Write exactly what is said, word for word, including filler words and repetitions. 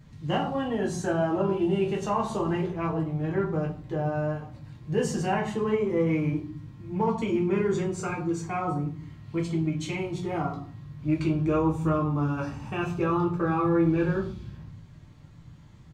That one is a little unique. It's also an eight outlet emitter, but uh, this is actually a multi-emitters inside this housing, which can be changed out. You can go from a half gallon per hour emitter